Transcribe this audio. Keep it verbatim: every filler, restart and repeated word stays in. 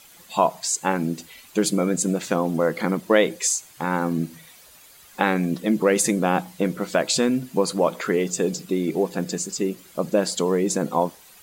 pops, and there's moments in the film where it kind of breaks. Um, and embracing that imperfection was what created the authenticity of their stories and of